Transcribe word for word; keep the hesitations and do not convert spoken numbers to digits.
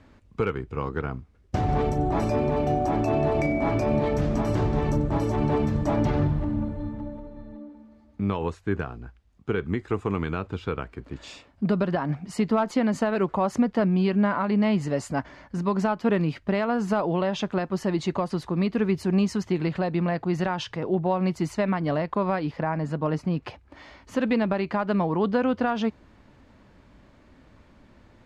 Prvi program. Novosti dana. Pred mikrofonom je Nataša Raketić. Dobar dan. Situacija na severu Kosmeta mirna, ali neizvesna. Zbog zatvorenih prelaza u Lešak, Leposavić i Kosovsku Mitrovicu nisu stigli hleb i mleko iz Raške. U bolnici sve manje lekova i hrane za bolesnike. Srbi na barikadama u Rudaru traže